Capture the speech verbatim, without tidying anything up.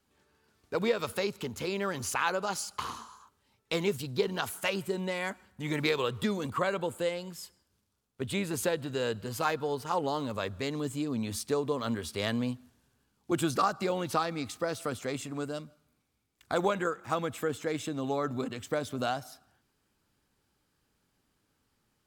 That we have a faith container inside of us. And if you get enough faith in there, you're going to be able to do incredible things. But Jesus said to the disciples, how long have I been with you and you still don't understand me? Which was not the only time he expressed frustration with them. I wonder how much frustration the Lord would express with us.